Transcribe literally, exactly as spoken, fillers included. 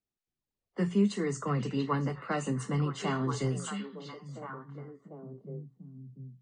The future is going to be one that presents many challenges.